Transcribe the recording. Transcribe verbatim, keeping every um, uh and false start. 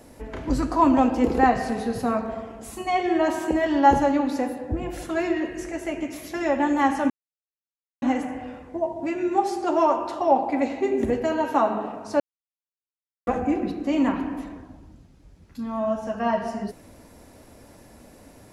Och så kom de till ett värdshus och sa, snälla, snälla, sa Josef, min fru ska säkert föda när som helst. Och vi måste ha tak över huvudet i alla fall, så att vi var ute i natt. Ja, så värdshus.